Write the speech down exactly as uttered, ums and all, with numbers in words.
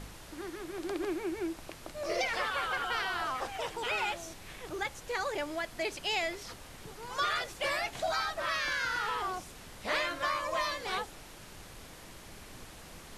This? Let's tell him what this is. Monster Clubhouse!